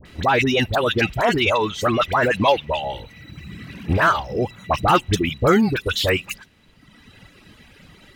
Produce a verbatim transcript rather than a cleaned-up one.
by the intelligent pantyhose from the planet Multball. Now, about to be burned at the stake,